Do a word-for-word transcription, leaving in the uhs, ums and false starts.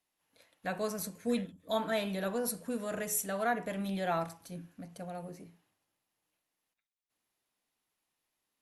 La cosa su cui, o meglio, la cosa su cui vorresti lavorare per migliorarti, mettiamola così.